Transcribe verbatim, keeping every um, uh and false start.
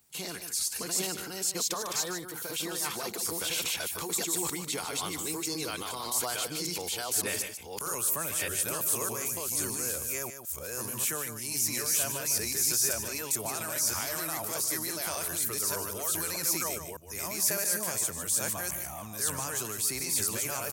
Candidates like Sandra, start hiring professionals like a professional. Post your free jobs on LinkedIn dot com slash people today. Burroughs Furniture is built the way you live. From ensuring easy assembly and disassembly to honoring hiring requested real colors for the award-winning seating. They always have their customers in mind. Their modular seating is made out of